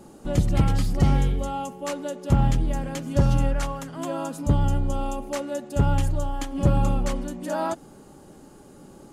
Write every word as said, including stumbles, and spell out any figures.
Slime, slime, laugh all the time. Yeah, that's yeah, yeah, slime, laugh all the time. Slime, laugh all the time.